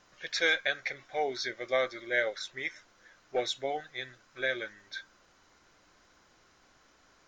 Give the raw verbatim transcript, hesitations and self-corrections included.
Writer and composer Vlad Leo Smith was born in Leland.